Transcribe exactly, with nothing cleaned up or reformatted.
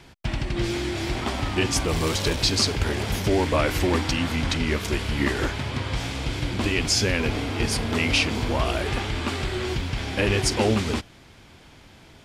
It's the most anticipated four by four D V D of the year. The insanity is nationwide. And it's only